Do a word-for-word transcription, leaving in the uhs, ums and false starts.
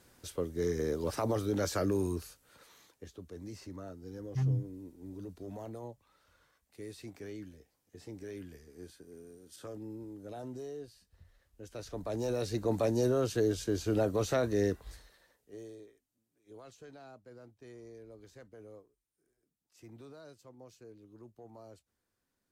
Porque gozamos de una salud estupendísima, tenemos un, un grupo humano que es increíble, es increíble, es, eh, son grandes, nuestras compañeras y compañeros, es, es una cosa que eh, igual suena pedante lo que sea, pero sin duda somos el grupo más